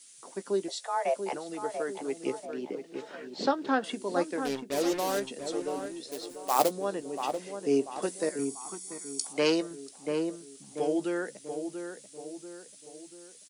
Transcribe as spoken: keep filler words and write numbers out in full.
quickly discard it and only refer to it if needed. Sometimes people like their name very large, and so they'll use this bottom one in which they put their name, name, bolder, bolder, bolder, bolder.